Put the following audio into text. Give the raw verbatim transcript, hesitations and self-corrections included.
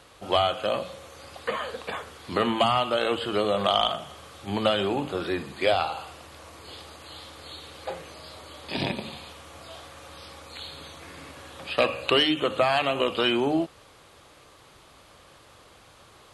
Vato Brahmanda Yosudagana Munayuta Siddhya. Sattvaikatana Gatayu